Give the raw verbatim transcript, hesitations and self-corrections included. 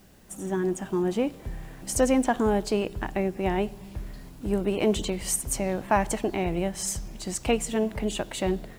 Design and technology. Studying technology at O B I, you'll be introduced to five different areas, which is catering, construction,